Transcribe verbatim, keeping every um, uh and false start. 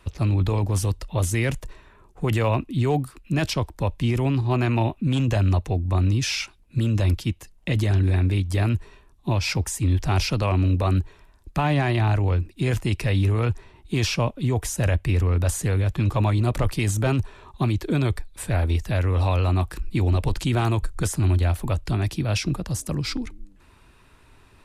Tanul dolgozott azért, hogy a jog ne csak papíron, hanem a mindennapokban is mindenkit egyenlően védjen a sokszínű társadalmunkban. Pályájáról, értékeiről és a jog szerepéről beszélgetünk a mai Naprakészben, amit önök felvételről hallanak. Jó napot kívánok, köszönöm, hogy elfogadta a meghívásunkat, Asztalos úr.